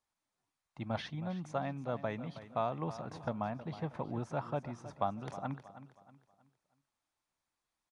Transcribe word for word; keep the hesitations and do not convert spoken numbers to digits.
Die Maschinen seien dabei nicht wahllos als vermeintliche Verursacher dieses Wandels angesehen.